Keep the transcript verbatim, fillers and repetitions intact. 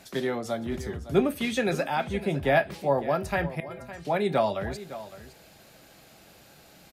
videos on YouTube. LumaFusion is an app you can get for a one-time payment of twenty dollars.